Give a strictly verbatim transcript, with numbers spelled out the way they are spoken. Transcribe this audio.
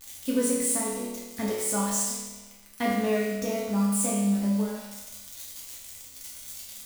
He was excited and exhausted, and Mary dared not say another word.